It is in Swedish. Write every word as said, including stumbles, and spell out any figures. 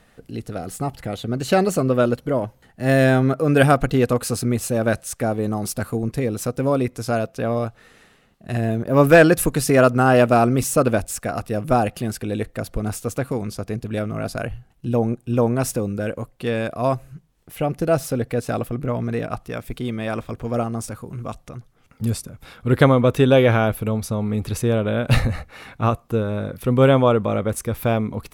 lite väl snabbt kanske, men det kändes ändå väldigt bra. Um, under det här partiet också så missade jag vätska vid någon station till, så att det var lite så här att jag um, jag var väldigt fokuserad när jag väl missade vätska att jag verkligen skulle lyckas på nästa station, så att det inte blev några så här lång, långa stunder. Och uh, ja, fram till dess så lyckades jag i alla fall bra med det, att jag fick i mig i alla fall på varannan station vatten. Just det. Och då kan man bara tillägga här för de som är intresserade att eh, från början var det bara vätska fem och